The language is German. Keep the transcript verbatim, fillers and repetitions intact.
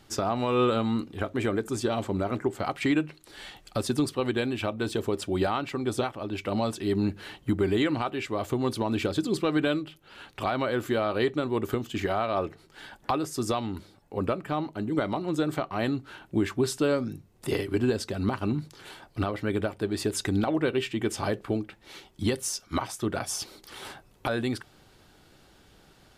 Sag mal, ähm, ich hatte mich ja letztes Jahr vom Narrenclub verabschiedet als Sitzungspräsident. Ich hatte das ja vor zwei Jahren schon gesagt, als ich damals eben Jubiläum hatte. Ich war fünfundzwanzig Jahre Sitzungspräsident, dreimal elf Jahre Redner, wurde fünfzig Jahre alt. Alles zusammen. Und dann kam ein junger Mann in unseren Verein, wo ich wusste, der würde das gern machen. Und da habe ich mir gedacht, der ist jetzt genau der richtige Zeitpunkt. Jetzt machst du das. Allerdings